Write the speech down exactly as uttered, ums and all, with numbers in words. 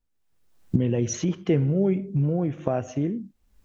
Me la hiciste muy, muy fácil